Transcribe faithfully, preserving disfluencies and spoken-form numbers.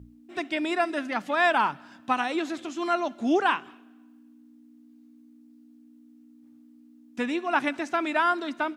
que miran desde afuera, para ellos esto es una locura. Te digo, la gente está mirando y están